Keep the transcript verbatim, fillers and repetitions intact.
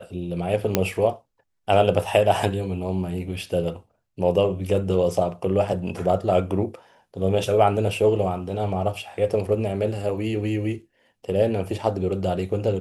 اللي معايا في المشروع، انا اللي بتحايل عليهم ان هم ييجوا يشتغلوا. الموضوع بجد هو صعب، كل واحد تبعت له على الجروب طب يا شباب عندنا شغل وعندنا ما اعرفش حاجات المفروض نعملها وي وي وي، تلاقي ان مفيش حد بيرد عليك وانت